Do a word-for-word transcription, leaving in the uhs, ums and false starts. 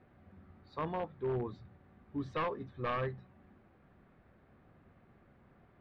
Some of those who saw it flight